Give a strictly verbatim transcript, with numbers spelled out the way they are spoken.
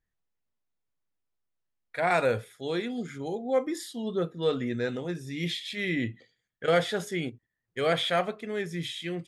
Cara, foi um jogo absurdo aquilo ali, né? Não existe. Eu acho assim, eu achava que não existiam